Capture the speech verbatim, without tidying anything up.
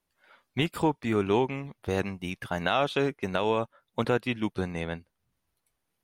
Mikrobiologen werden die Drainage genauer unter die Lupe nehmen.